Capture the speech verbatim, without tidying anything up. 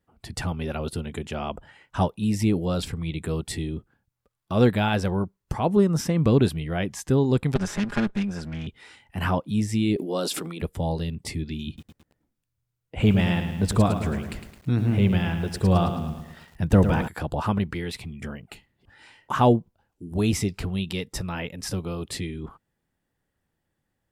to tell me that I was doing a good job, how easy it was for me to go to other guys that were probably in the same boat as me, right? Still looking for the same kind of things as me, and how easy it was for me to fall into the, hey man, let's go out and drink. Mm-hmm. Hey man, let's go out and, and throw back a couple. How many beers can you drink? How wasted can we get tonight and still go to